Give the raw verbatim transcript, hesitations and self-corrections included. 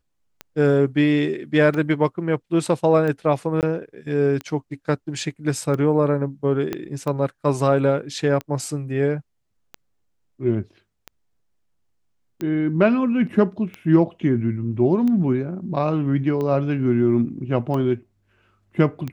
E, bir bir yerde bir bakım yapılıyorsa falan etrafını e, çok dikkatli bir şekilde sarıyorlar, hani böyle insanlar kazayla şey yapmasın diye. Evet. Ee, ben orada çöp kutusu yok diye duydum. Doğru mu bu ya? Bazı videolarda görüyorum Japonya'da çöp kutusu